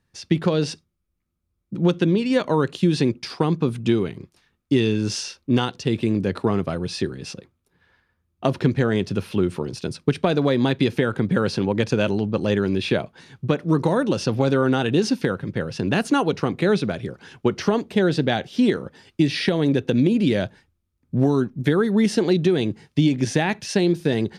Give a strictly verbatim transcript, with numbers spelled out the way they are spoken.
because what the media are accusing Trump of doing is not taking the coronavirus seriously, of comparing it to the flu, for instance, which, by the way, might be a fair comparison. We'll get to that a little bit later in the show. But regardless of whether or not it is a fair comparison, that's not what Trump cares about here. What Trump cares about here is showing that the media were very recently doing the exact same thing